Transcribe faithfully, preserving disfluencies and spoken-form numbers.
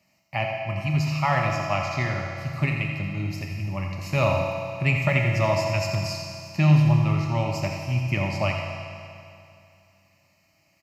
At, when he was hired as of last year, he couldn't make the moves that he wanted to fill. I think Freddie Gonzalez, in essence, fills one of those roles that he feels like